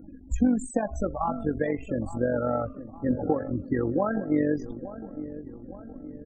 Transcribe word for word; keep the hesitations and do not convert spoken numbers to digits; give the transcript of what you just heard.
two sets of observations that are important here. One is